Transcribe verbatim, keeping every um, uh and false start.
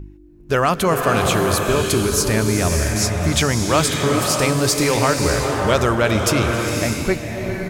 Their outdoor furniture is built to withstand the elements, featuring rust-proof stainless steel hardware, weather-ready teak, and quick